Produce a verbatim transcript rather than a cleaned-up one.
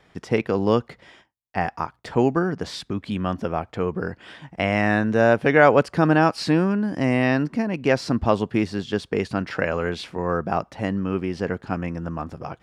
to take a look at October, the spooky month of October, and uh, figure out what's coming out soon and kind of guess some puzzle pieces just based on trailers for about ten movies that are coming in the month of October.